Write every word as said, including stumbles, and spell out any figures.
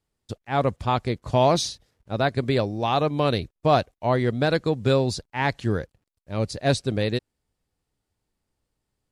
out-of-pocket costs. Now, that could be a lot of money, but are your medical bills accurate? Now, it's estimated